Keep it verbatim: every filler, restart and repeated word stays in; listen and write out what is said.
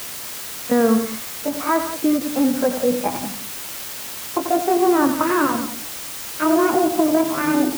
So this has huge implications. But this isn't all bad. I want you to look at